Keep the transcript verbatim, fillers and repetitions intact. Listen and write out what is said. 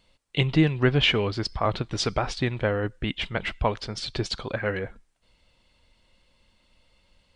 Indian River Shores is part of the Sebastian-Vero Beach Metropolitan Statistical Area.